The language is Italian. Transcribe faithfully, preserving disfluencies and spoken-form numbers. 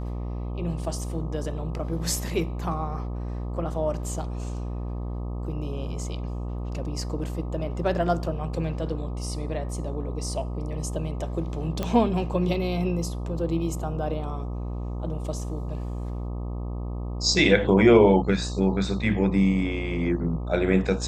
in un fast food, se non proprio costretta con la forza. Quindi sì, capisco perfettamente. Poi tra l'altro hanno anche aumentato moltissimi i prezzi da quello che so, quindi onestamente a quel punto non conviene in nessun punto di vista andare a, ad un fast food. Sì, ecco, io questo, questo tipo di alimentazione